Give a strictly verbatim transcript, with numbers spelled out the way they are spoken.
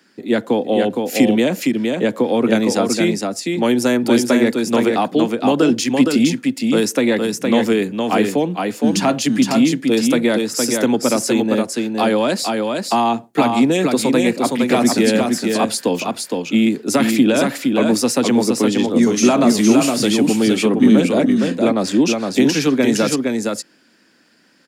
jako o jako firmie, o firmie, jako o organizacji. Jako organizacji. Moim zdaniem to Moim jest tak jak, jest nowy, tak jak Apple. nowy Apple, model G P T, G P T to jest tak jak, to jest tak nowy, jak nowy iPhone, iPhone. Chat G P T, G P T to jest tak jak, jest tak system, jak operacyjny system operacyjny iOS, iOS a pluginy, a pluginy to są tak jak to aplikacje, aplikacje w App Store. App Store. I za chwilę, za chwilę albo w zasadzie mogę powiedzieć, już, dla nas już, w sensie, bo my już robimy, dla nas już, większość organizacji